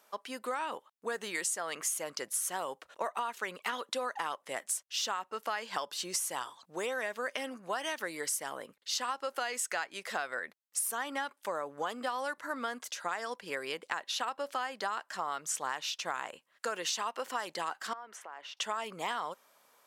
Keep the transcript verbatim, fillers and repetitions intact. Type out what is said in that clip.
help you grow. Whether you're selling scented soap or offering outdoor outfits, Shopify helps you sell. Wherever and whatever you're selling, Shopify's got you covered. Sign up for a one dollar per month trial period at shopify.com slash try. Go to shopify.com slash try now